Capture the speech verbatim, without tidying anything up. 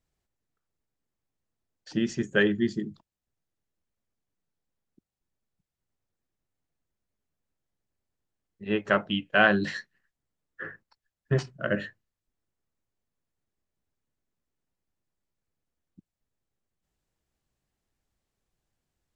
Sí, sí, está difícil. Eh, capital. A ver,